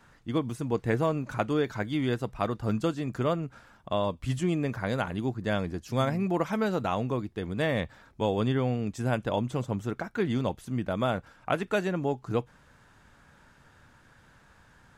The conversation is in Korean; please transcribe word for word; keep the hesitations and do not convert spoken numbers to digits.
이걸 무슨 뭐 대선 가도에 가기 위해서 바로 던져진 그런 어, 비중 있는 강연은 아니고 그냥 이제 중앙 행보를 하면서 나온 거기 때문에 뭐 원희룡 지사한테 엄청 점수를 깎을 이유는 없습니다만 아직까지는 뭐 그렇게